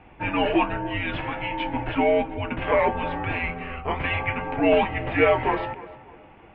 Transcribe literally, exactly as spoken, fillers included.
In a hundred years for each new dog where the powers be, I'm eager to brawl you down my